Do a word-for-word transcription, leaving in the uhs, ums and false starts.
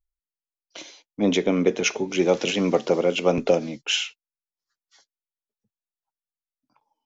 Menja gambetes, cucs i d'altres invertebrats bentònics.